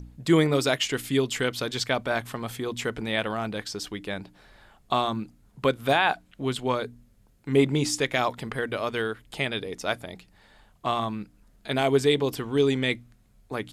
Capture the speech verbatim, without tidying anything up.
doing those extra field trips. I just got back from a field trip in the Adirondacks this weekend. Um, but that was what made me stick out compared to other candidates, I think. Um, and I was able to really make, like,